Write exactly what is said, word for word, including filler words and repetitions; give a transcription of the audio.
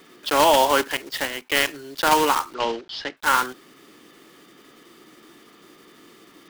咗我去坪輋嘅五洲南路食晏。